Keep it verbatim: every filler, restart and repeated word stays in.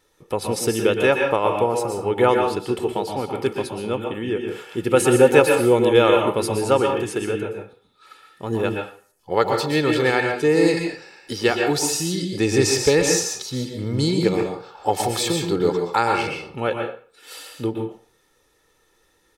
pinson célibataire par rapport à ça. On regarde cet autre pinson à côté, le pinson du Nord, qui lui, il n'était pas célibataire si tu veux en hiver, alors que le pinson des arbres, il était célibataire en hiver. On va continuer nos généralités. Il y a aussi des espèces qui migrent en fonction de leur âge. Ouais. Donc,